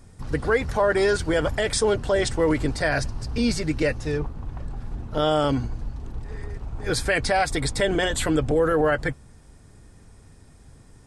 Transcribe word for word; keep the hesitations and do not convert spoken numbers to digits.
The great part is we have an excellent place where we can test. It's easy to get to. Um, it was fantastic. It's ten minutes from the border where I picked